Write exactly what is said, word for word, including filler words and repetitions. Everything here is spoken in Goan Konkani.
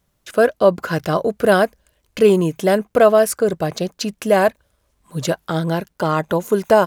ड्रायव्हर अपघाता उपरांत ट्रेनींतल्यान प्रवास करपाचें चिंतल्यार म्हज्या आंगार कांटो फुलता.